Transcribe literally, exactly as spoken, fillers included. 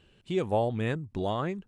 He of all men blind?